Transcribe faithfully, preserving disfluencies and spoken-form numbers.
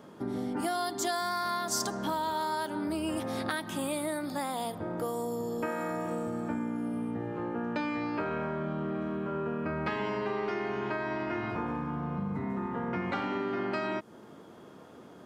You're just a part of me, I can't let go.